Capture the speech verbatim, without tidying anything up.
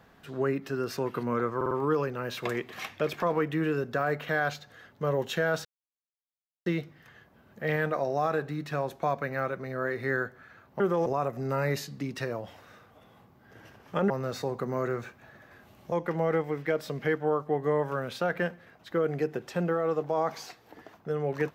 weight to this locomotive, or a really nice weight. That's probably due to the die-cast metal chassis and a lot of details popping out at me right here. There's a lot of nice detail on this locomotive. Locomotive, we've got some paperwork we'll go over in a second. Let's go ahead and get the tender out of the box. Then we'll get